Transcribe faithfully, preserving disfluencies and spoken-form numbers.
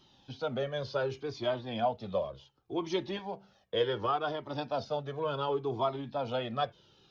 Também mensagens especiais em outdoors. O objetivo é levar a representação de Blumenau e do Vale do Itajaí na